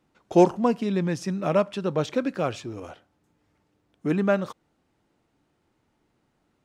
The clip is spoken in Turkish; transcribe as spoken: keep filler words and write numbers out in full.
Korkma kelimesinin Arapçada başka bir karşılığı var. وَلِمَنْ